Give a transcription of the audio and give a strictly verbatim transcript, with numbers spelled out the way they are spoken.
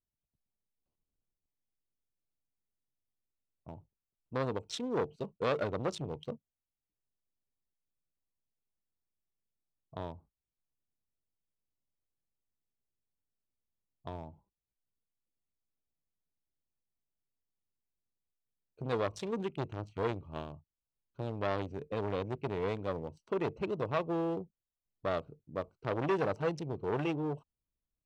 어. 너는 막 친구 없어? 여, 아니, 남자친구 없어? 어, 어. 근데 막 친구들끼리 다 같이 여행 가. 그럼 막 이제 애, 원래 애들끼리 여행 가면 막 스토리에 태그도 하고 막 막 다 올리잖아. 사진 찍고 도 올리고